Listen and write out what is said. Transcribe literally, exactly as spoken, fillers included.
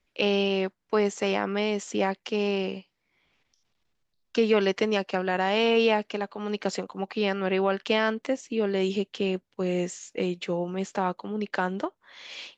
eh, pues ella me decía que, que yo le tenía que hablar a ella, que la comunicación como que ya no era igual que antes, y yo le dije que pues eh, yo me estaba comunicando